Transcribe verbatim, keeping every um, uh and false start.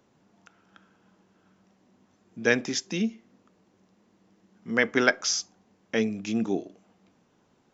Dentiste Mepilex and Gingko